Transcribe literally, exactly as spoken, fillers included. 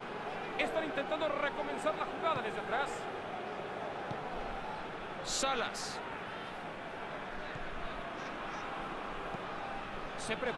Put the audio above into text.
Están intentando recomenzar la jugada desde atrás. Salas. Se prepara.